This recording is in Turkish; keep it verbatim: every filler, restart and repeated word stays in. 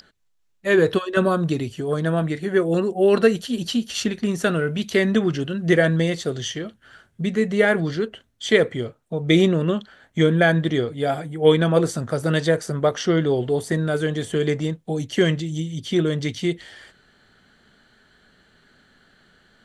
Evet, oynamam gerekiyor. Oynamam gerekiyor ve onu, orada iki, iki kişilikli insan var. Bir kendi vücudun direnmeye çalışıyor. Bir de diğer vücut şey yapıyor. O beyin onu yönlendiriyor. Ya oynamalısın, kazanacaksın. Bak şöyle oldu. O senin az önce söylediğin o iki önce iki yıl önceki